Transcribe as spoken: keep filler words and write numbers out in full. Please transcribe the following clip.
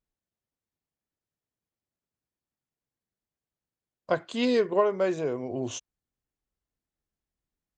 Aqui agora, mas é, os